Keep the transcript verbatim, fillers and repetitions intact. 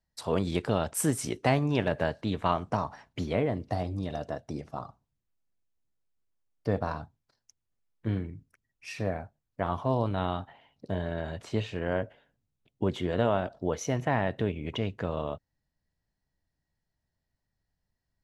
从一个自己待腻了的地方到别人待腻了的地方，对吧？嗯，是。然后呢，嗯，其实我觉得我现在对于这个。